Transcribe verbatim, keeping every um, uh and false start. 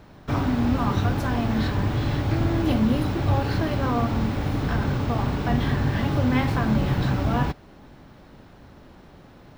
หมอเข้าใจนะคะอย่างนี้คุณโอ๊ตเคยลองบอกปัญหาให้คุณแม่ฟังหรือยังคะว่า